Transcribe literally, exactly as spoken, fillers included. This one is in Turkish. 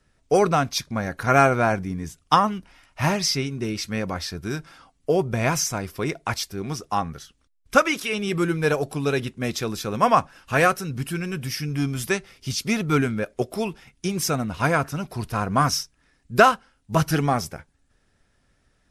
oradan çıkmaya karar verdiğiniz an her şeyin değişmeye başladığı, o beyaz sayfayı açtığımız andır. Tabii ki en iyi bölümlere, okullara gitmeye çalışalım ama hayatın bütününü düşündüğümüzde hiçbir bölüm ve okul insanın hayatını kurtarmaz da batırmaz da.